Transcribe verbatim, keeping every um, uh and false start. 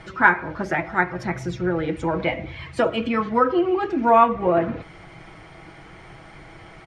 crackle because that crackle text is really absorbed in. So if you're working with raw wood,